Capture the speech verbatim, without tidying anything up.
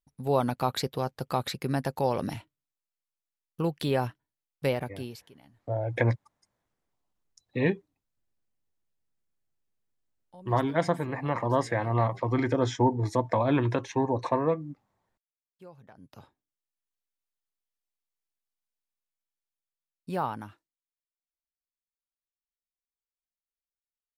vuonna kaksituhattakaksikymmentäkolme. Lukija Veera ja. Kiiskinen. Kan... ايه مع للاسف ان احنا خلاص يعني انا فاضل لي ثلاث شهور بالظبط او اقل من ثلاث شهور واتخرج. Johdanto. Jaana.